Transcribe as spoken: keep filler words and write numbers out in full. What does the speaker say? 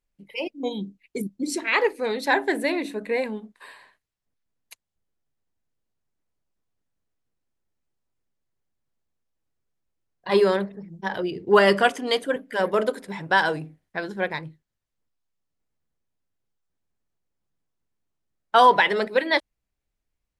فاكراهم. مش عارفة مش عارفة ازاي مش فاكراهم. ايوه انا كنت بحبها قوي، وكارتون نتورك برضو كنت بحبها قوي، بحب اتفرج عليها. اه بعد ما كبرنا